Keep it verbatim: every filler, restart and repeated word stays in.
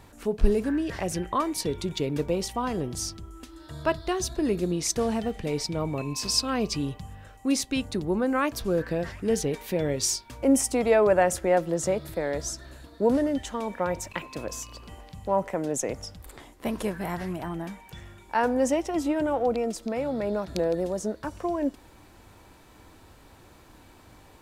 for polygamy as an answer to gender-based violence. But does polygamy still have a place in our modern society? We speak to women rights worker Lizette Ferris. In studio with us we have Lizette Ferris, woman and child rights activist. Welcome, Lizette. Thank you for having me, Elna. Um, Lizette, as you and our audience may or may not know, there was an uproar in